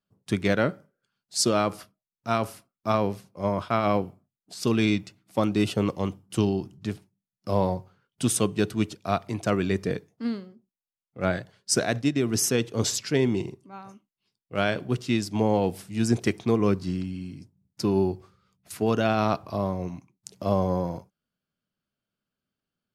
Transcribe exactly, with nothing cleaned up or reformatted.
together. So I've I've I've uh, have solid foundation on two diff, uh, two subjects which are interrelated. Mm. Right. So I did a research on streaming. Wow. Right, which is more of using technology to further um, uh,